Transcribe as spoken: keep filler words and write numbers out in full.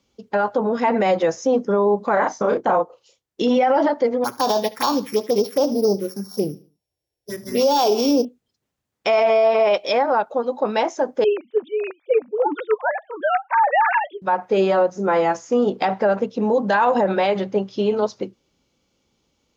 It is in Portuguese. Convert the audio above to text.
Ela toma um remédio, assim, pro coração e tal. E ela já teve uma parada cardíaca de segundos, assim. Uhum. E aí, é, ela, quando começa a ter isso de segundos, o coração dela parar de bater e ela desmaiar assim, é porque ela tem que mudar o remédio, tem que ir no hospital.